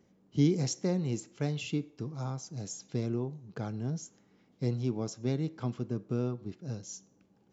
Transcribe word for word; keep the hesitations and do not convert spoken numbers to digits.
He extended his friendship to us as fellow gunners and he was very comfortable with us